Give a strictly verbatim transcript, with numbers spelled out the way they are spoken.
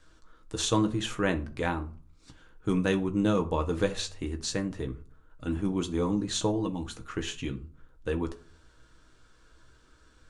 the son of his friend Gan, whom they would know by the vest he had sent him, and who was the only soul amongst the Christian they would